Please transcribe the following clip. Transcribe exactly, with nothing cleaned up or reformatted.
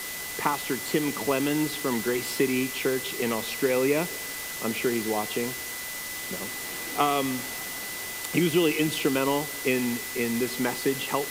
Pastor Tim Clemens from Grace City Church in Australia. I'm sure he's watching. No. Um, he was really instrumental in, in this message, helped